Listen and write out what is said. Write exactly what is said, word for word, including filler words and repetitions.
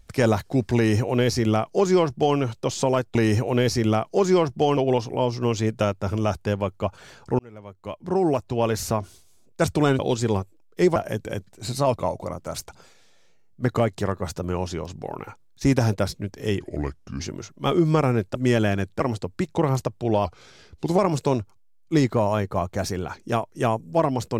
hetkellä kupli on esillä. Ozzy Osbourne tuossa laitteli on esillä. Ozzy Osbourne ulos lausunnon siitä, että hän lähtee vaikka runnille vaikka rullatuolissa. Tästä tulee nyt Ozzylla, ei vaan, että et, se saa kaukana tästä. Me kaikki rakastamme Ozzy Osbournea. Siitähän tässä nyt ei ole kysymys. Mä ymmärrän, että mieleen, että varmasti on pikkurahasta pulaa, mutta varmasti on liikaa aikaa käsillä. Ja, ja varmasti on